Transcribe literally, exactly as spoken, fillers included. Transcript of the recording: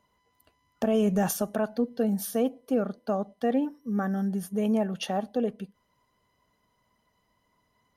Preda soprattutto insetti ortotteri, ma non disdegna lucertole e piccoli.